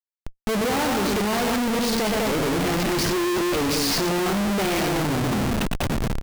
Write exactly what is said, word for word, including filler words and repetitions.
The wall was widely respected as receiving a strong backbone.